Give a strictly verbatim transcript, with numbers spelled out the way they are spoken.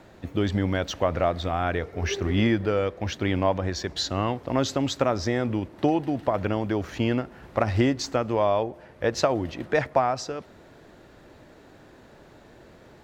dois mil metros quadrados a área construída, construir nova recepção. Então, nós estamos trazendo todo o padrão Delfina para a rede estadual de saúde e perpassa